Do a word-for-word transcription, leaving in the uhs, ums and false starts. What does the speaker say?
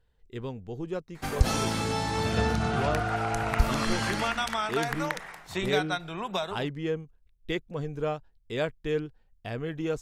এবং বহুজাতিক I B M, take Mahindra, Airtel, অ্যামেডিয়াস